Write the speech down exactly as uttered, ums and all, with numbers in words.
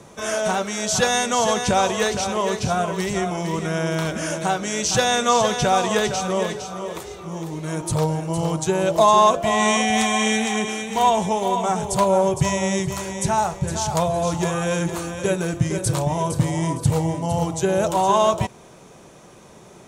همیشه نوکر یک نوکر میمونه، همیشه نوکر یک نوکر. تو موج آبی ماه و مهتابی، تپش های دل بیتابی. تو موج آبی